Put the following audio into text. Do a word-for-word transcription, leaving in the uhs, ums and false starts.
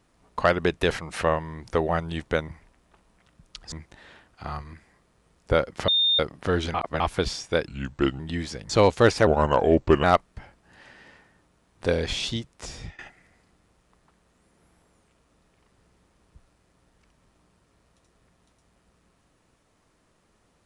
quite a bit different from the one you've been um, the, from the version of Office that you've been using. So first I want to open up the sheet.